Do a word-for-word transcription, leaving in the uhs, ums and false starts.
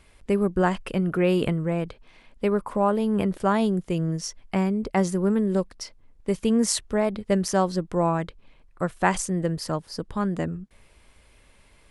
They were black and grey and red. They were crawling and flying things, and, as the women looked, the things spread themselves abroad, or fastened themselves upon them.